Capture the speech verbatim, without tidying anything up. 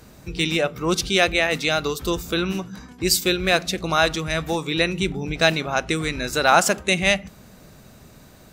के लिए अप्रोच किया गया है। जी हाँ दोस्तों, फिल्म इस फिल्म में अक्षय कुमार जो हैं वो विलन की भूमिका निभाते हुए नजर आ सकते हैं।